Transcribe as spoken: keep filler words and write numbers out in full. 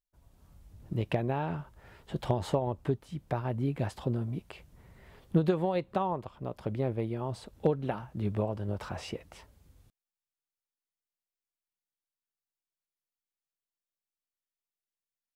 des canards se transforme en petit paradis gastronomique. Nous devons étendre notre bienveillance au-delà du bord de notre assiette.